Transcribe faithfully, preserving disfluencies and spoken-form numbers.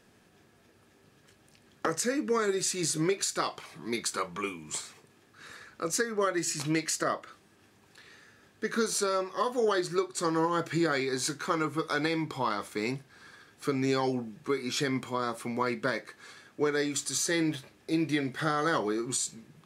I'll tell you why this is mixed up. Mixed up blues. I'll tell you why this is mixed up. Because um, I've always looked on an I P A as a kind of an empire thing. From the old British Empire from way back. Where they used to send Indian Pale Ale. It was